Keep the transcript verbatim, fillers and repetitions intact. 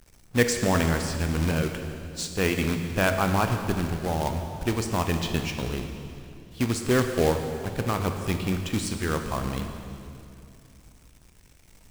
Next morning I sent him a note, stating that I might have been in the wrong, but it was not intentionally. He was therefore, I could not help thinking, too severe upon me.